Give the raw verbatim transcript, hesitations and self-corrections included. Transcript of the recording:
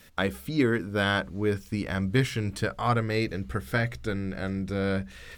I fear that with the ambition to automate and perfect and, and uh,